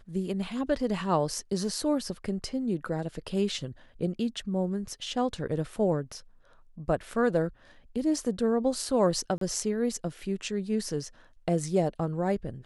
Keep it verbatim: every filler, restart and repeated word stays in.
The inhabited house is a source of continued gratification in each moment's shelter it affords, but further, it is the durable source of a series of future uses as yet unripened.